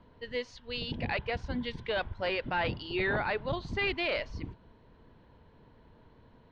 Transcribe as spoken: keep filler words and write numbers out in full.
this week. I guess I'm just gonna play it by ear. I will say this. If